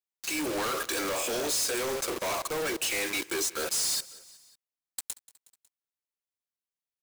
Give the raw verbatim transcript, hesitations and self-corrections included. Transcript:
He worked in the wholesale tobacco and candy business.